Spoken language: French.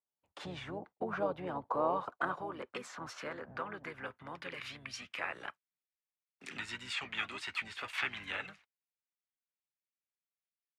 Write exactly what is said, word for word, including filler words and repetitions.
qui joue aujourd'hui encore un rôle essentiel dans le développement de la vie musicale. Les éditions Biondo, c'est une histoire familiale